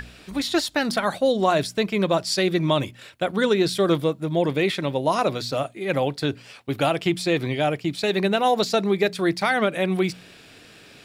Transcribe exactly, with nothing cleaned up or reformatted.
We just spend our whole lives thinking about saving money. That really is sort of a, the motivation of a lot of us, uh, you know, to we've got to keep saving, you got to keep saving. And then all of a sudden we get to retirement and we